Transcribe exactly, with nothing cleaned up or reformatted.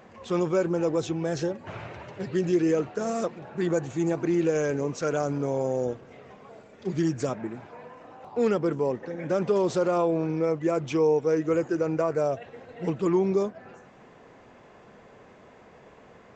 Sono ferme da quasi un mese e quindi in realtà prima di fine aprile non saranno utilizzabili. Una per volta. Intanto sarà un viaggio, tra virgolette, d'andata molto lungo.